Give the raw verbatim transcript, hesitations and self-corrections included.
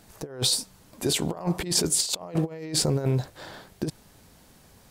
there's this round piece that's sideways, and then this